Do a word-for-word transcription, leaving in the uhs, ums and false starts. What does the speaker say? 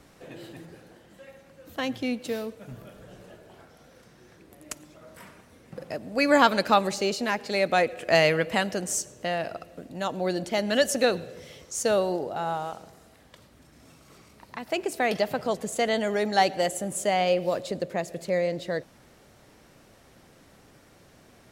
Thank you, Joe. We were having a conversation actually about uh, repentance uh, not more than ten minutes ago. So uh, I think it's very difficult to sit in a room like this and say, what should the Presbyterian Church